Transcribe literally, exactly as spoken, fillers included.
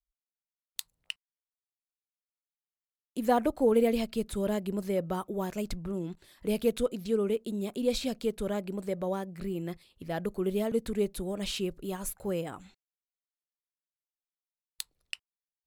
Ithandũkũ rĩrĩa rĩhakĩtwo rangi mũthemba wa light blue rĩhakĩtwo ithiũrũrĩ inya iria cihakĩtwo rangi mũthemba wa green, ithandũkũ rĩrĩa rĩturĩtwo na shape ya square.